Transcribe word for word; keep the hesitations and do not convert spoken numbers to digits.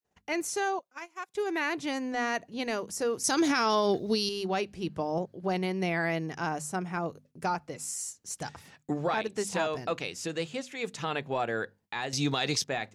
And so I have to imagine that, you know, so somehow we white people went in there and uh, somehow got this stuff. Right. How did this so, happen? Okay. So the history of tonic water, as you might expect,